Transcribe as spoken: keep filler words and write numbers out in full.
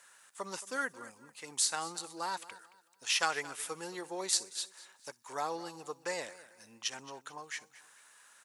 From the third room came sounds of laughter, the shouting of familiar voices, the growling of a bear, and general commotion.